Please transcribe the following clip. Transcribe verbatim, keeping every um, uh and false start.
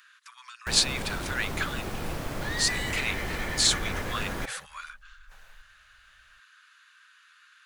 The woman received her very kindly, set cake and sweet wine before her.